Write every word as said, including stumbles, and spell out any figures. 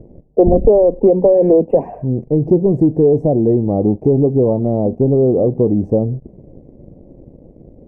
de mucho tiempo de lucha. ¿En qué consiste esa ley, Maru? ¿Qué es lo que van a, qué es lo que autorizan?